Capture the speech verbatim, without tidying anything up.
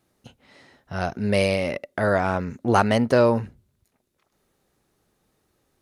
Uh, me or um, lamento